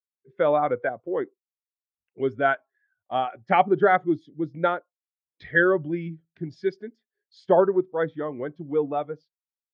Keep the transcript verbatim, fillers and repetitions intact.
fell out at that point was that uh, top of the draft was was not terribly consistent. Started with Bryce Young, went to Will Levis,